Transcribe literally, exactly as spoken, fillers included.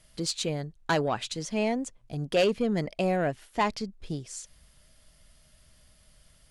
his chin. I washed his hands and gave him an air of fatted peace.